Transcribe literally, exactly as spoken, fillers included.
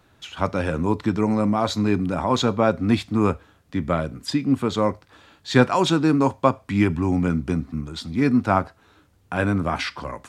hat daher notgedrungenermaßen neben der Hausarbeit nicht nur die beiden Ziegen versorgt, sie hat außerdem noch Papierblumen binden müssen, jeden Tag einen Waschkorb